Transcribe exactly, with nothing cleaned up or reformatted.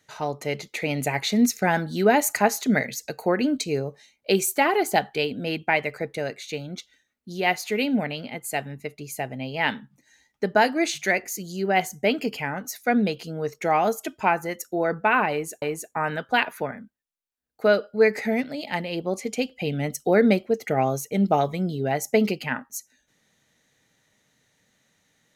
halted transactions from U S customers, according to a status update made by the crypto exchange yesterday morning at seven fifty-seven a.m. The bug restricts U S bank accounts from making withdrawals, deposits, or buys on the platform. Quote, "We're currently unable to take payments or make withdrawals involving U S bank accounts.